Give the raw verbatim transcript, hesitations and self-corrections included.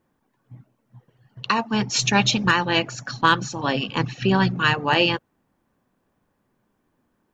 I went stretching my legs clumsily and feeling my way in